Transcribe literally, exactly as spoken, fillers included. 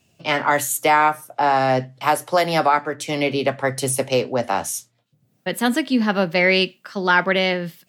and our staff uh, has plenty of opportunity to participate with us. But it sounds like you have a very collaborative